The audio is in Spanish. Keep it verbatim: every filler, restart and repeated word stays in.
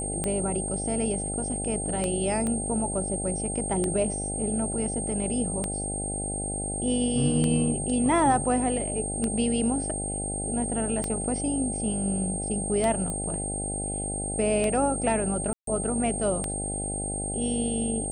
de varicocele y esas cosas que traían como consecuencia que tal vez él no pudiese tener hijos. Y, y nada, pues el, vivimos, nuestra relación fue sin, sin, sin cuidarnos, pues. Pero claro, en otros, otros métodos. Y,